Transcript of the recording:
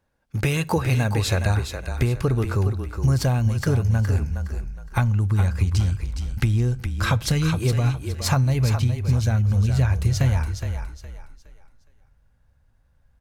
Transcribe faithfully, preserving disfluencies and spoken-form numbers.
बे कहेला बेसादा बे फोरबोखौ मोजाङै गोरोबनांगोन। आं लुबैयाखै दि बेयो खाबजायै एबा साननाय बायदि मोजां नङै जाहाथे जाया।